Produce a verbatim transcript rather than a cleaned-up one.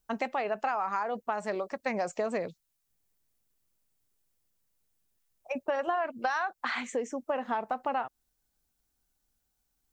antes para ir a trabajar o para hacer lo que tengas que hacer. Entonces, la verdad, ay, soy súper harta para,